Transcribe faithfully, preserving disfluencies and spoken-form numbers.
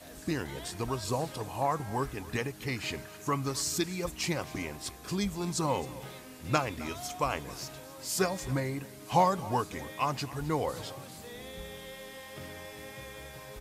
Experience the result of hard work and dedication from the City of Champions, Cleveland's own, ninetieth's finest, self-made, hard-working entrepreneurs